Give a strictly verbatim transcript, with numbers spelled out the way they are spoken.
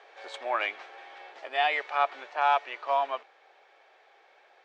this morning, and now you're popping the top and you call them a